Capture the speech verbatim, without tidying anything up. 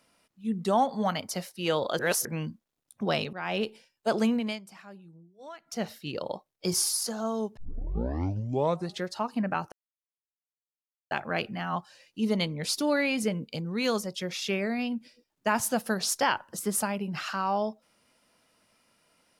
You don't want it to feel a certain way, right? But leaning into how you want to feel is so love that you're talking about that right now, even in your stories and, and reels that you're sharing. That's the first step, is deciding how